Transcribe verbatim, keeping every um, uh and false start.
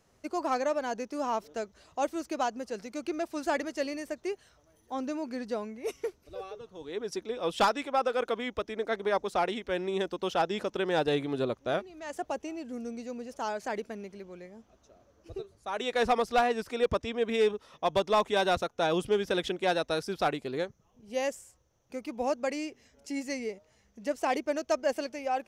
देखो घाघरा बना देती हूँ हाफ तक और फिर उसके बाद में चलती हूँ, क्योंकि मैं फुल साड़ी में चल ही नहीं सकती, औंधे मुँह गिर जाऊंगी। मतलब आदत हो गई बेसिकली। और शादी के बाद अगर कभी पति ने कहा कि भाई आपको साड़ी ही पहननी है तो तो शादी खतरे में आ जाएगी मुझे लगता है। नहीं, मैं ऐसा पति नहीं ढूंढूंगी जो मुझे साड़ी पहनने के लिए बोलेगा। अच्छा, मतलब साड़ी एक ऐसा मसला है जिसके लिए पति में भी बदलाव किया जा सकता है, उसमें भी सिलेक्शन किया जाता है सिर्फ साड़ी के लिए। यस, क्योंकि बहुत बड़ी चीज़ है ये। जब साड़ी पहनो तब ऐसा लगता है यार